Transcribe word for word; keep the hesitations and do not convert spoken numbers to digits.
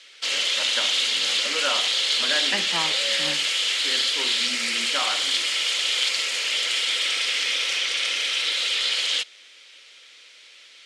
Allora magari esatto. eh, cerco di limitarli.